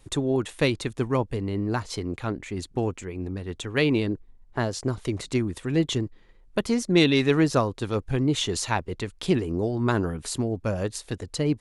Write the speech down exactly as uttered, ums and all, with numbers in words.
toward fate of the robin in Latin countries bordering the Mediterranean has nothing to do with religion, but is merely the result of a pernicious habit of killing all manner of small birds for the table.